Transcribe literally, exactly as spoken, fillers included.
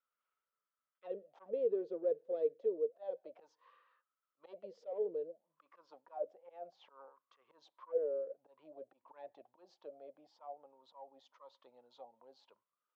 And for me, there's a red flag too with that, because maybe Solomon, because of God's answer to his prayer that he would be granted wisdom, maybe Solomon was always trusting in his own wisdom.